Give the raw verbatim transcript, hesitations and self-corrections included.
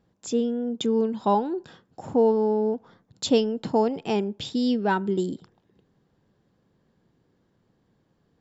Jing Jun Hong Khoo Cheng Tiong and P Ramlee